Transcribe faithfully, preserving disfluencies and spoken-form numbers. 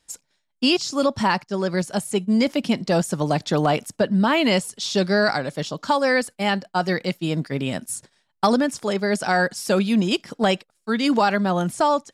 Each little pack delivers a significant dose of electrolytes, but minus sugar, artificial colors, and other iffy ingredients. Element's flavors are so unique, like fruity watermelon salt